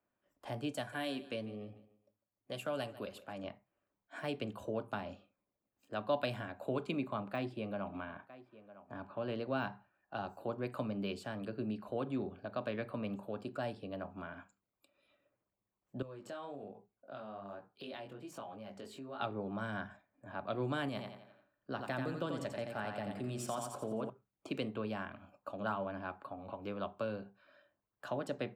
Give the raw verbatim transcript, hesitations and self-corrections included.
แทนที่จะให้เป็น natural language ไปเนี่ยให้เป็นโค้ดไปแล้วก็ไปหาโค้ดที่มีความใกล้เคียงกันออกมานะครับเขาเลยเรียกว่าเอ่อ code recommendation ก็คือมีโค้ดอยู่แล้วก็ไป recommend โค้ดที่ใกล้เคียงกันออกมาโดยเจ้าเอ่อ เอ ไอ ตัวที่สองเนี่ยจะชื่อว่า Aroma นะครับ Aroma เนี่ยหลักการเบื้องต้นจะคล้ายๆกันคือมี source code ที่เป็นตัวอย่างของเรานะครับของของ developer เขาก็จะไป